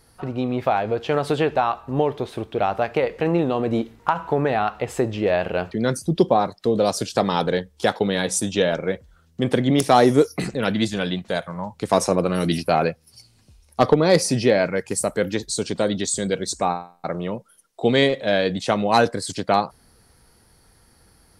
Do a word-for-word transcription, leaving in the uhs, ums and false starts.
di Gimme five c'è una società molto strutturata che prende il nome di A come A S G R. Innanzitutto parto dalla società madre, che ha come A S G R, mentre Gimme five è una divisione all'interno, no? Che fa il salvadanaio digitale. Ha come A S G R, che sta per ge- Società di Gestione del Risparmio, come eh, diciamo altre società